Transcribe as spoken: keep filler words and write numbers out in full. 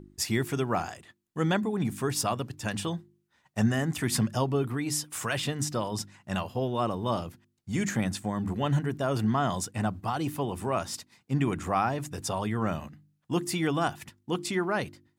is here for the ride. Remember when you first saw the potential? And then through some elbow grease, fresh installs, and a whole lot of love, you transformed one hundred thousand miles and a body full of rust into a drive that's all your own. Look to your left. Look to your right.